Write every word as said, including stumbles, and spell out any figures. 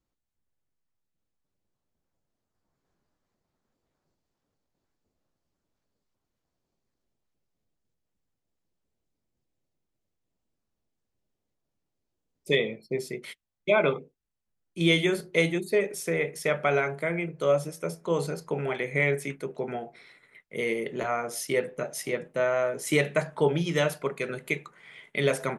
Sí, sí, sí. Claro, y ellos, ellos se, se, se apalancan en todas estas cosas como el ejército, como eh, las cierta, cierta- ciertas comidas, porque no es que en las